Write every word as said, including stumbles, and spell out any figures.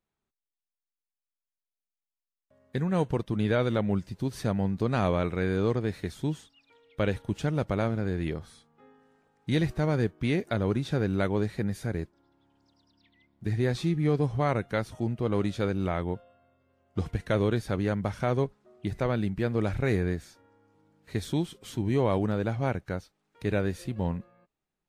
En una oportunidad la multitud se amontonaba alrededor de Jesús para escuchar la palabra de Dios, y él estaba de pie a la orilla del lago de Genesaret. Desde allí vio dos barcas junto a la orilla del lago. Los pescadores habían bajado y estaban limpiando las redes. Jesús subió a una de las barcas, que era de Simón,